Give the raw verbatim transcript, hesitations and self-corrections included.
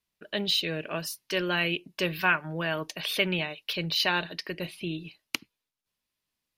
Yn siŵr os dylai dy fam weld y lluniau cyn siarad gyda thi.